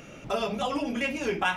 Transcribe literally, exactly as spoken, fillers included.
เออมึงเอาลูกมึงไปเรียนที่อื่นปะ